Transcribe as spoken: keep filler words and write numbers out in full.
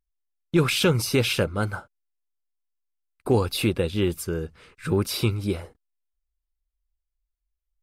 又剩些什么呢？过去的日子如轻烟，